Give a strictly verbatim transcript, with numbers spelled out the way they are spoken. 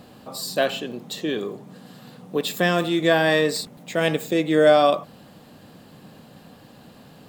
session two, which found you guys trying to figure out